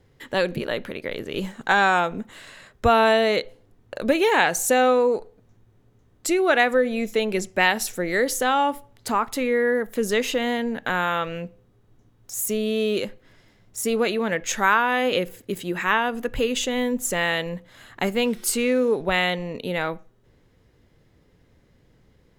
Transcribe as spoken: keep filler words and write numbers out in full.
That would be like pretty crazy. Um, but, but yeah, so do whatever you think is best for yourself. Talk to your physician, um, see, see what you want to try if, if you have the patience. And I think too, when, you know,